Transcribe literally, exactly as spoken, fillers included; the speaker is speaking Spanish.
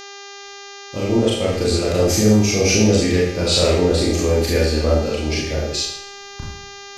Algunas partes de la canción son señas directas a algunas influencias de bandas musicales.